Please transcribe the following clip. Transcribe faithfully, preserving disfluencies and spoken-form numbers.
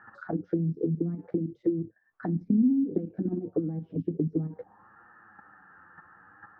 countries is likely to continue. The economic relationship is likely